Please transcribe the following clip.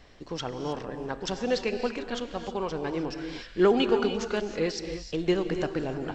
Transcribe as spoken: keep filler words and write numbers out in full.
Chicos, al honor, en acusaciones que en cualquier caso tampoco nos engañemos. Lo único que buscan es el dedo que tape la luna.